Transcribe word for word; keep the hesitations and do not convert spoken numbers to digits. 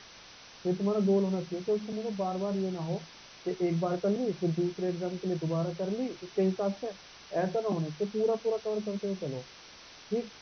ये तुम्हारा गोल होना चाहिए कि उसको मतलब बार बार ये ना हो कि एक बार कर ली फिर दूसरे एग्जाम के लिए दोबारा कर ली उसके हिसाब से, ऐसा ना होना चाहिए, पूरा पूरा कवर करते हुए चलो। ठीक।